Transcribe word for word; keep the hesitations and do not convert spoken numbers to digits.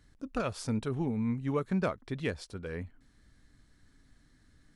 The person to whom you were conducted yesterday.